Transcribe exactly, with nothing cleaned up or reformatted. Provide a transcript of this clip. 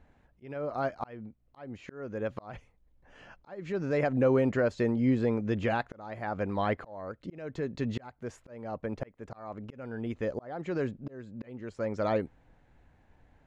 You know, I, I, I'm sure that if I, I'm sure that they have no interest in using the jack that I have in my car, you know, to, to jack this thing up and take the tire off and get underneath it. Like, I'm sure there's, there's dangerous things that I